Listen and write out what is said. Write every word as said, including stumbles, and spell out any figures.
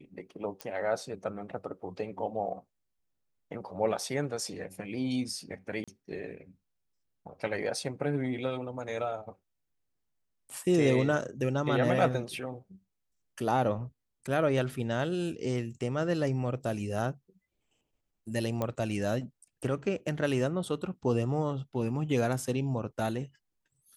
de que lo que hagas eh, también repercute en cómo, en cómo la sientas, si es feliz, si es triste. Porque la idea siempre es vivirla de una manera Sí, de una, que, de una que llame la manera, atención. claro, claro, y al final el tema de la inmortalidad, de la inmortalidad, creo que en realidad nosotros podemos, podemos llegar a ser inmortales